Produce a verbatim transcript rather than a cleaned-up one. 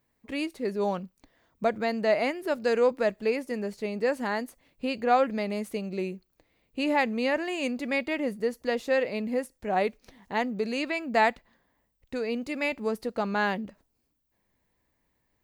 reached his own. But when the ends of the rope were placed in the stranger's hands, he growled menacingly. He had merely intimated his displeasure in his pride, and believing that to intimate was to command.